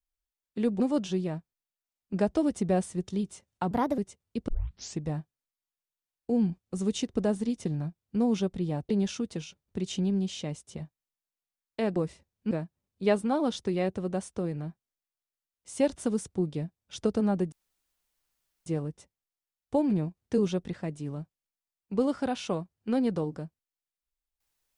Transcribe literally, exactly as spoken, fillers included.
Люблю, вот же я. Готова тебя осветлить, обрадовать и под себя. Ум звучит подозрительно, но уже приятно. Ты не шутишь, причини мне счастье. Любовь, да, я знала, что я этого достойна. Сердце в испуге, что-то надо делать. Помню, ты уже приходила. Было хорошо, но недолго.